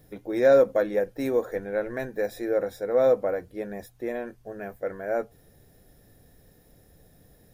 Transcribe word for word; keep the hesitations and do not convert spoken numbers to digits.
El cuidado paliativo generalmente ha sido reservado para quienes tienen una enfermedad